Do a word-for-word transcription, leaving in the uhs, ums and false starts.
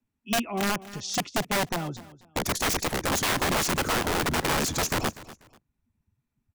E R to sixty-four thousand. sixty-four thousand.